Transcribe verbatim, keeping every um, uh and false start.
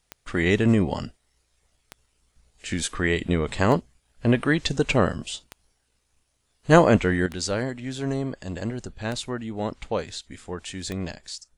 Create a new one. Choose Create New Account and agree to the terms. Now enter your desired username and enter the password you want twice before choosing Next.